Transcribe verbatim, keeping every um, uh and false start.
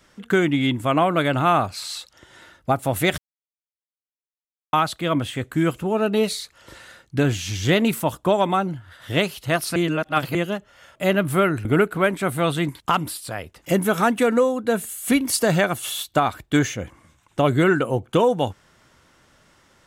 Die Königin van Ouwling Haas, wat voor veertien Haaskermis gekürt worden is. De Jennifer Korman, recht herzlich nachheren en hem veel geluk wensen voor zijn ambtstijd. En we gaan je nu de finste herfstdag tussen, de gulden oktober.